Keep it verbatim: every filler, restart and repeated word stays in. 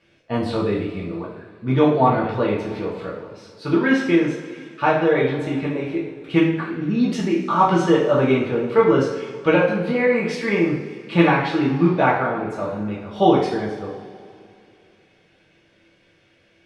And so they became the winner. We don't want our play to feel frivolous. So the risk is high player agency can make it can lead to the opposite of a game feeling frivolous, but at the very extreme can actually loop back around itself and make the whole experience feel